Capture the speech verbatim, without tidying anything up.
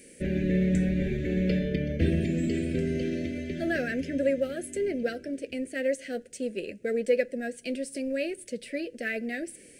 Hello, I'm Kimberly Wollaston, and welcome to Insiders Health T V, where we dig up the most interesting ways to treat, diagnose,